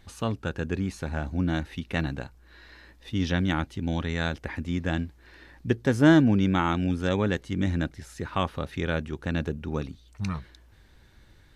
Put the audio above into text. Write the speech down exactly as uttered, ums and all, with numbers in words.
واصلت تدريسها هنا في كندا في جامعة مونريال تحديدا، بالتزامن مع مزاولة مهنة الصحافة في راديو كندا الدولي. نعم.